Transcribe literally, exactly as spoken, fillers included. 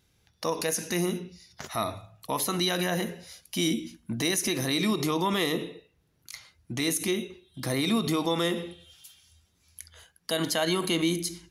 तो कह सकते हैं हाँ, ऑप्शन दिया गया है कि देश के घरेलू उद्योगों में देश के घरेलू उद्योगों में कर्मचारियों के बीच